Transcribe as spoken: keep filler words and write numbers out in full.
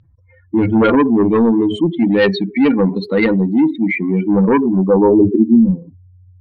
Международный уголовный суд является первым постоянно действующим международным уголовным трибуналом.